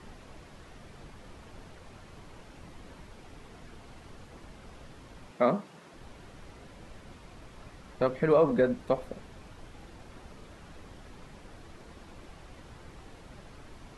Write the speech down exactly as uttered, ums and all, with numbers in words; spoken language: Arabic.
اه طب حلو قوي بجد، تحفه.